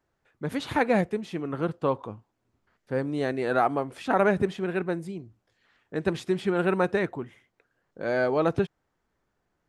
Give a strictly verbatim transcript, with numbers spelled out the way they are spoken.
مفيش حاجة هتمشي من غير طاقة. فاهمني؟ يعني لا، ما مفيش عربية هتمشي من غير بنزين. انت مش هتمشي من غير ما تاكل، آه، ولا تشرب.